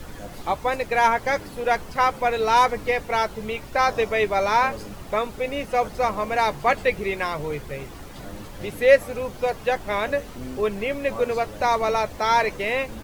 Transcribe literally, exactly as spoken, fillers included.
अपन ग्राहकक सुरक्षा पर लाभ के प्राथमिकता देबय वाला कंपनी सबसँ हमरा बड्ड घृणा होइत अछि, विशेष रूप सँ जखन ओ निम्न गुणवत्ता वाला तार के